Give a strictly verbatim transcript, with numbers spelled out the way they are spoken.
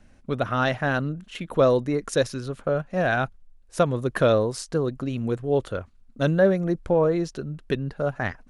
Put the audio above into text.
With a high hand she quelled the excesses of her hair, some of the curls still agleam with water, and knowingly poised and pinned her hat.